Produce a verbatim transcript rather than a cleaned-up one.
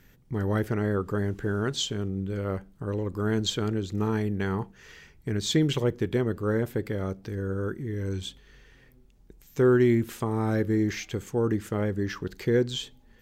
My wife and I are grandparents, and uh, our little grandson is nine now. And it seems like the demographic out there is thirty-five-ish to forty-five-ish with kids,